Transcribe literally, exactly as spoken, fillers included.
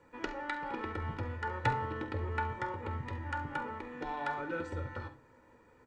बालसखा